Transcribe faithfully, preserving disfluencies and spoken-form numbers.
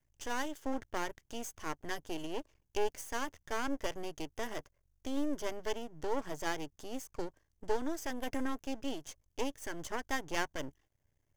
try food park की स्थापना के लिए एक साथ काम करने के तहत तीन जनवरी दो हज़ार इक्कीस को दोनों संगठनों के बीच एक समझौता ज्ञापन